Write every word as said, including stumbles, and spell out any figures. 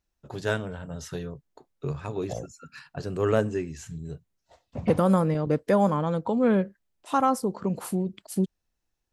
구장을 하나 소유하고 어, 있어서 아주 놀란 적이 있습니다. 대단하네요. 몇백 원 안 하는 껌을 팔아서 그런 구, 구